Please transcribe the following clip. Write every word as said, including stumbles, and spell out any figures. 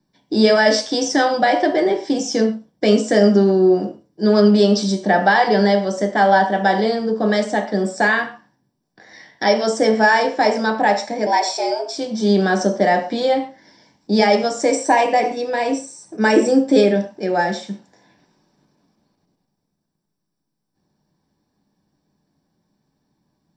E eu acho que isso é um baita benefício, pensando no ambiente de trabalho, né? Você tá lá trabalhando, começa a cansar, aí você vai e faz uma prática relaxante de massoterapia, e aí você sai dali mais, mais inteiro, eu acho.